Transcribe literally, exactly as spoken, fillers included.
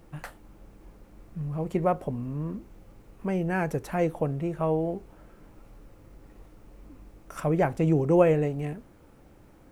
เขาคิดว่าผมไม่น่าจะใช่คนที่เขาเขาอยากจะอยู่ด้วยอะไรเงี้ย